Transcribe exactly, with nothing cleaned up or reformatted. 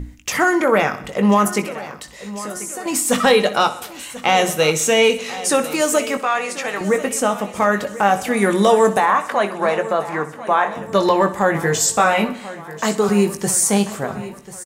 turned around and wants to get out. So sunny side up, as they say. So it feels like your body is trying to rip itself apart uh, through your lower back, like right above your butt, the lower part of your spine. I believe the sacrum.